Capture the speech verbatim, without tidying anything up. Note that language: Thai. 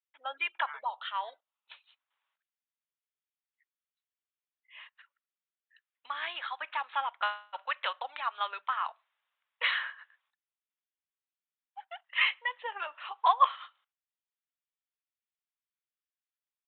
แล้วรีบกลับไปบอกเขาไม่เขาไปจำสลับกับก๋วยเตี๋ยวต้มยำเราหรือเปล่าน่าจะแบบโอ้